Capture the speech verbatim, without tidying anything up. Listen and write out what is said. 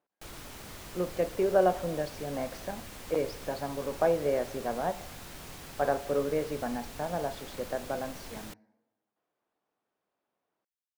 L'objectiu de la Fundació Nexe és desenvolupar idees i debats per al progrés i benestar de la societat valenciana.